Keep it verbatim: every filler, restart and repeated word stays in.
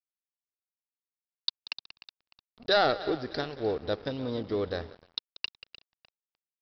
Da odi kan wɔ dapɛn mu nye Jordan.